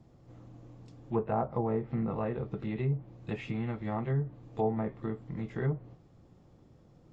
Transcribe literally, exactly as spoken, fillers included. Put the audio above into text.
Would that, away from the light of the beauty, the sheen of yonder bowl might prove me true?